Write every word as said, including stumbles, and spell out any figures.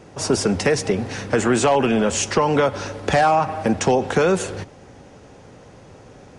And testing has resulted in a stronger power and torque curve.